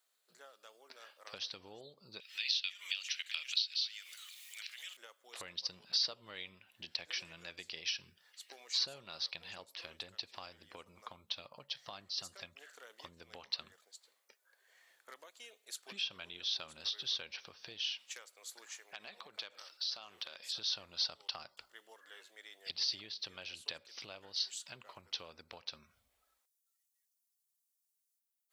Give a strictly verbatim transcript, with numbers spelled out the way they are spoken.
First of all, they serve military purposes. For instance, submarine detection and navigation. Sonars can help to identify the bottom contour or to find something on the bottom. Fishermen use sonars to search for fish. An echo-depth sounder is a sonar subtype. It is used to measure depth levels and contour the bottom.